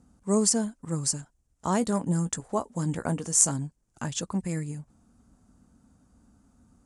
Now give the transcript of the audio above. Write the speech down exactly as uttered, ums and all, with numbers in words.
Rosa, Rosa, I don't know to what wonder under the sun I shall compare you.